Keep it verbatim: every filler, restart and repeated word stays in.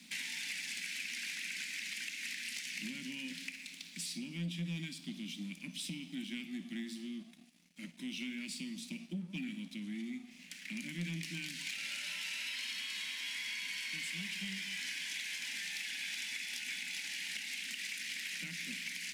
Lebo slovenčina je neskutočná, absolútne žiadny prízvuk, akože ja som z toho úplne hotový a evidentne to slučko takto.